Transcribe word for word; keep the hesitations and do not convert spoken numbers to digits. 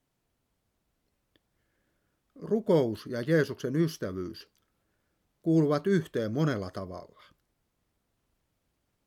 Rukous ja Jeesuksen ystävyys kuuluvat yhteen monella tavalla.